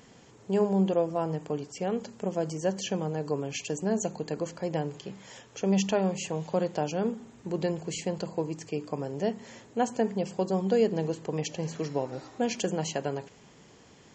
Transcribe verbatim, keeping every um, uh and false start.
Nieumundurowany policjant prowadzi zatrzymanego mężczyznę zakutego w kajdanki. Przemieszczają się korytarzem budynku świętochłowickiej komendy, następnie wchodzą do jednego z pomieszczeń służbowych. Mężczyzna siada na